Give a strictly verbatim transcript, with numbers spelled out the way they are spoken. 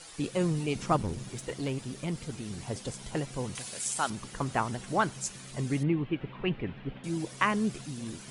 The only trouble is that Lady Enterdean has just telephoned that her son could come down at once and renew his acquaintance with you and Eve.